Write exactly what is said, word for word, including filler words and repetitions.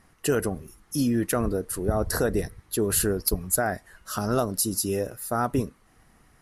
这种抑郁症的主要特点就是总在寒冷季节发病。